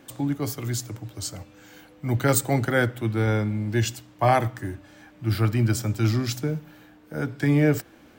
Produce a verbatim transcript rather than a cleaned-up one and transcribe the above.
público ao serviço da população. No caso concreto de, deste parque do Jardim da Santa Justa, tem a